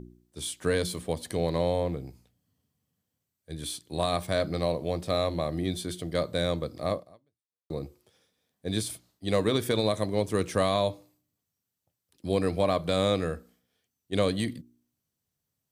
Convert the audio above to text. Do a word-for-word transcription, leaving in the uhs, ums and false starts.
the stress of what's going on and and just life happening all at one time. My immune system got down, but I, I've been struggling and just, you know, really feeling like I'm going through a trial, wondering what I've done, or, you know, you